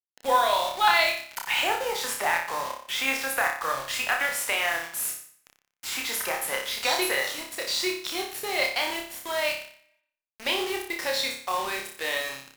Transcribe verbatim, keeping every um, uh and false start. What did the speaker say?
world. Like, Haley is just that girl. She is just that girl. She understands. She just gets it. She gets she it. She gets it. She gets it. And it's like, maybe it's because she's always been